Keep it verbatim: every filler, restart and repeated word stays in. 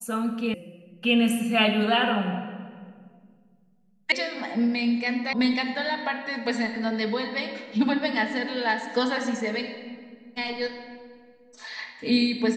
son quien- quienes se ayudaron. De hecho, me encanta, me encantó la parte pues en donde vuelven y vuelven a hacer las cosas y se ven a ellos y pues